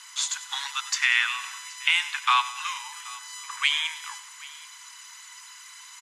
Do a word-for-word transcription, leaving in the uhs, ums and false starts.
on the tail end of blue, green,